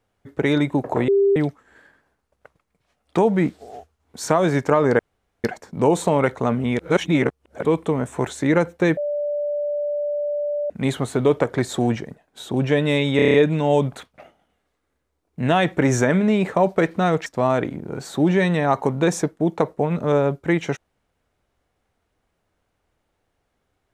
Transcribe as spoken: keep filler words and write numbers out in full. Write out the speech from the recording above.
priliku, koji imaju, to bi savezi trebali reklamirati, doslovno reklamirati, zaštirati, o tome forsirati te. Nismo se dotakli suđenja. Suđenje je jedno od najprizemnijih, a opet najočitijih stvari. Suđenje, ako deset puta pon- pričaš